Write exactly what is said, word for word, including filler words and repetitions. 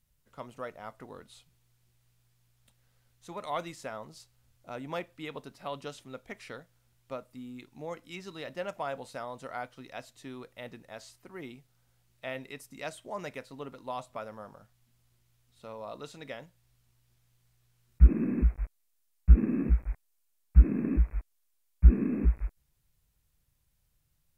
that comes right afterwards. So what are these sounds? Uh, you might be able to tell just from the picture, but the more easily identifiable sounds are actually S two and an S three, and it's the S one that gets a little bit lost by the murmur. So uh, listen again.